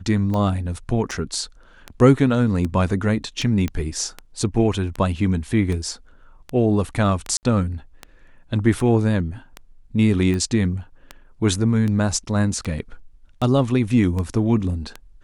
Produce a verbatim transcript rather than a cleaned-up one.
dim line of portraits, broken only by the great chimney-piece, supported by human figures, all of carved stone, and before them, nearly as dim, was the moon-masked landscape, a lovely view of the woodland,